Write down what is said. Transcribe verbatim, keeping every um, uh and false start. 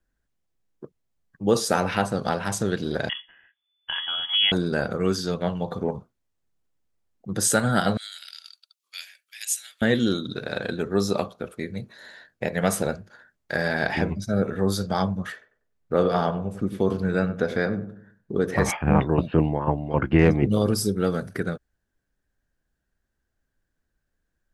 بص، على حسب على حسب ال- الرز ونوع المكرونه. بس انا انا بحس ان انا مايل لل- للرز اكتر، فاهمني؟ يعني مثلا آه، احب مم. مثلا الرز المعمر، اللي هو بيبقى معمول في الفرن ده، انت فاهم؟ وتحس صح، الرز المعمر تحس جامد. ان هو رز بلبن كده.